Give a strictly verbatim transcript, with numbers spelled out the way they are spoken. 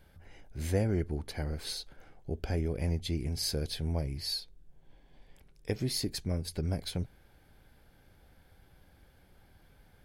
variable tariffs, or pay your energy in certain ways. Every six months, the maximum